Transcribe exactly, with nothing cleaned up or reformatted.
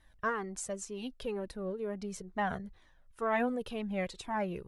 And, says he, King O'Toole, you're a decent man, for I only came here to try you,